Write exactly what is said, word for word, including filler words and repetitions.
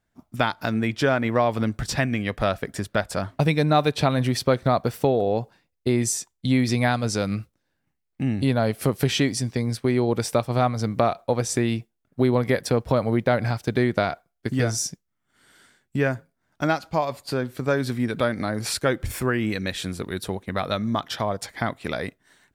that and the journey rather than pretending you're perfect is better. I think another challenge we've spoken about before is using Amazon. Mm. You know, for, for shoots and things, we order stuff off Amazon, but obviously we want to get to a point where we don't have to do that because... Yeah. yeah. And that's part of, so for those of you that don't know, the scope three emissions that we were talking about, they're much harder to calculate.